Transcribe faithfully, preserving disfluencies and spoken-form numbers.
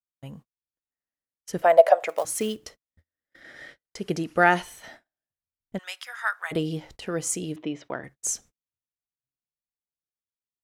So find a comfortable seat, take a deep breath, and make your heart ready to receive these words.